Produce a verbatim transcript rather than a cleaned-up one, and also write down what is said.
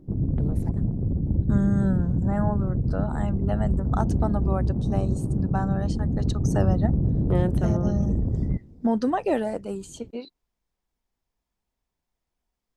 mesela. Hmm, ne olurdu? Ay bilemedim. At bana bu arada playlistini. Ben öyle şarkıları çok severim. Evet, Ee, tamam. moduma göre değişir.